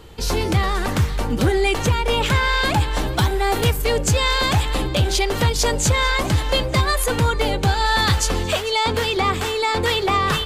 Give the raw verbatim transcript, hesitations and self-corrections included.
भूले चारे हाय बना रे फ्यूचर टेंशन फैशन चार बिंदास मोडे बाज हेला दोइला हेला दोइला